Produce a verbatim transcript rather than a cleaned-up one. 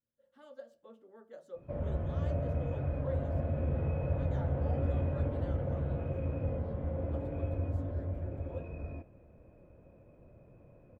How is that supposed to work out? So when life is going crazy, I got all hell breaking out in my life, I'm supposed to consider it pure joy?